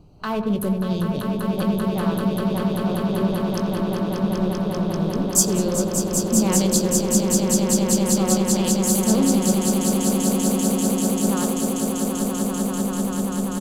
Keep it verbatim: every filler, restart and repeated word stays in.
I think it's amazing to now manage to manage